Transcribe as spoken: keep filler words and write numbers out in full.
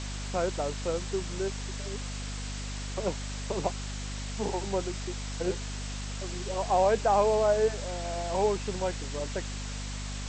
还打算对不对？好啦والله نسيت. او او انت هو ايه، هو شنو ما يكذب